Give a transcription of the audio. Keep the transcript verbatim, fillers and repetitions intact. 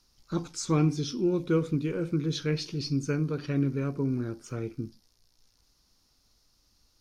Ab zwanzig Uhr dürfen die öffentlich-rechtlichen Sender keine Werbung mehr zeigen.